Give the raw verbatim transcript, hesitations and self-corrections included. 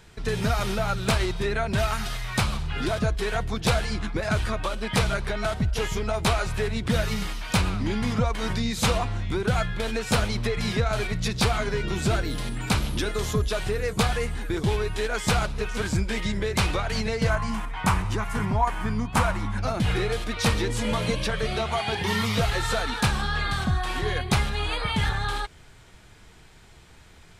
ना ना लाई तेरा ना याजा तेरा पुजारी मैं अखा बंद करा करना पिछो सुना आवाज तेरी प्यारी मैनू रब दी सौ विरात मैंने सारी तेरी याद विच जाग दे गुजारी जदों सोचा तेरे बारे वे होवे तेरा साथ ते फिर जिंदगी मेरी बारी ने यारी या फिर मौत मैनू प्यारी तेरे पिछे जिस मंगे छड़े दवा मैं दुनिया है सारी yeah.